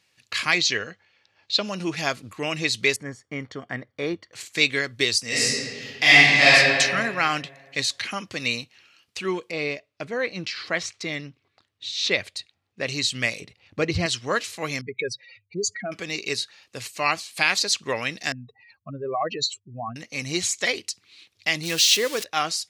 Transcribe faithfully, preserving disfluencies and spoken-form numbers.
Kaiser, someone who have grown his business into an eight-figure business and has turned around his company through a, a very interesting shift that he's made. But it has worked for him because his company is the far, fastest growing and one of the largest one in his state. And he'll share with us